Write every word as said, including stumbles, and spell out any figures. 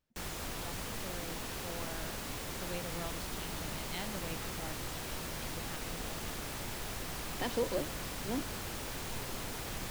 necessary for the way the world is changing and the way people are changing. Absolutely. Yeah.